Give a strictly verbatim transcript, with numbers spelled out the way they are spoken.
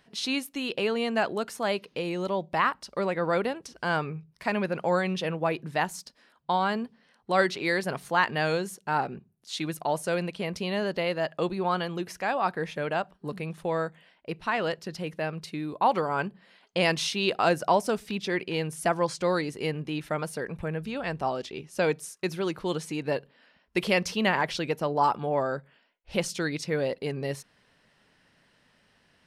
She's the alien that looks like a little bat or like a rodent, um, kind of with an orange and white vest on, large ears and a flat nose. Um, she was also in the cantina the day that Obi-Wan and Luke Skywalker showed up looking for a pilot to take them to Alderaan. And she is also featured in several stories in the From a Certain Point of View anthology. So it's it's really cool to see that the cantina actually gets a lot more history to it in this.